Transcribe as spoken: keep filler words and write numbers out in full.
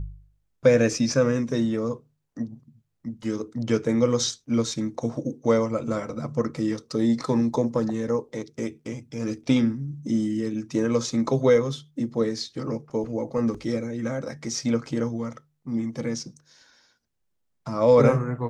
Precisamente yo, yo, yo tengo los, los cinco ju- juegos, la, la verdad, porque yo estoy con un compañero en, en- en- en Steam y él tiene los cinco juegos y pues yo los puedo jugar cuando quiera y la verdad es que sí los quiero jugar, me interesa. Ahora, Claro,